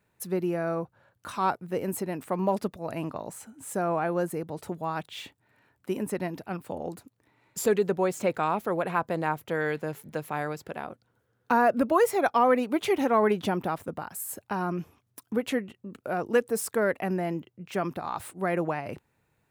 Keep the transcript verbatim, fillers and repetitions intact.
This video caught the incident from multiple angles, so I was able to watch the incident unfold. So did the boys take off, or what happened after the the fire was put out? Uh, the boys had already, Richard had already jumped off the bus. Um, Richard uh, lit the skirt and then jumped off right away.